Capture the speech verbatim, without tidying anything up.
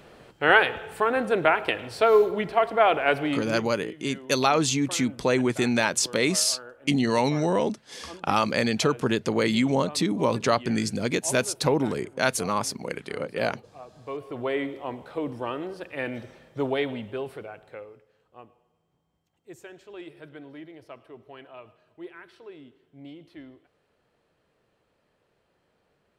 All right, front ends and back ends. So we talked about as we... That what it, it allows you to play within that space in your own world um, and interpret it the way you want to while dropping these nuggets. That's totally, that's an awesome way to do it, yeah. Uh, both the way um, code runs and the way we build for that code um, essentially has been leading us up to a point of we actually need to